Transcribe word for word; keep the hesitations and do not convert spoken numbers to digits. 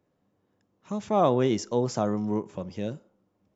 how far away is Old Sarum Road from here